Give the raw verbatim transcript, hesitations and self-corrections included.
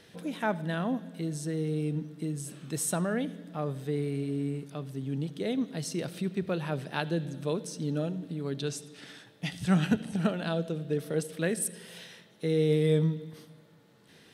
What we have now is a is the summary of a of the unique game. I see a few people have added votes. You know, you were just thrown thrown out of the first place. Um,